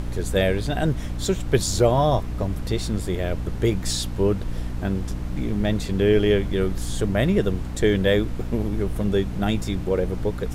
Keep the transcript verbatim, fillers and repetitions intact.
characters there, isn't it? And such bizarre competitions they have, the big spud, and you mentioned earlier, you know, so many of them turned out from the ninety whatever book at